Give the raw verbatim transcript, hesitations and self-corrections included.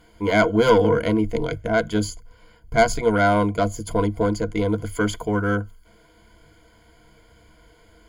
at will or anything like that. Just passing around, got to twenty points at the end of the first quarter.